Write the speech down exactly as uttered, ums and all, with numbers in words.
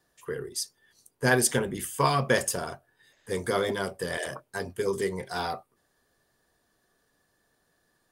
queries. That is going to be far better than going out there and building a